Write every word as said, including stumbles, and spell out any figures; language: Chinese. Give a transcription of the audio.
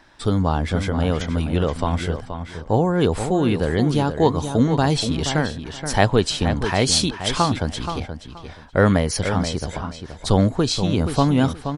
村晚上是没有什么娱乐方式的，偶尔有富裕的人家过个红白喜事儿，才会请台戏唱上几天。而每次唱戏的话，总会吸引方圆